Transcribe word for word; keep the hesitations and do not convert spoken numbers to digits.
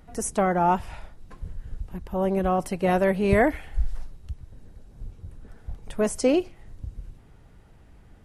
To start off by pulling it all together here. Twisty.